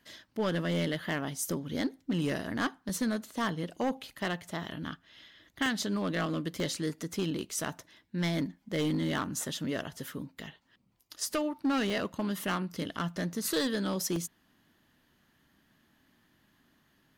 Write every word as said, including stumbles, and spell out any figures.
Både vad gäller själva historien, miljöerna med sina detaljer och karaktärerna. Kanske några av dem beter sig lite tillyxat, men det är ju nyanser som gör att det funkar. Stort nöje och kommer fram till att den till syvende och sist